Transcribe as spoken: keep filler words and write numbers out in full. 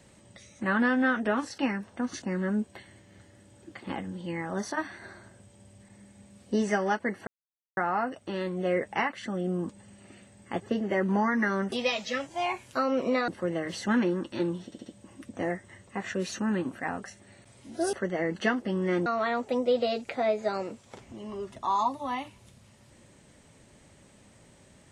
No, no, no, don't scare him. Don't scare him. I'm looking at him here, Alyssa. He's a leopard frog, and they're actually, I think they're more known. See that jump there? Um, no. For their swimming, and he, they're actually swimming frogs. For their jumping, then. No, I don't think they did, because, um, he moved all the way.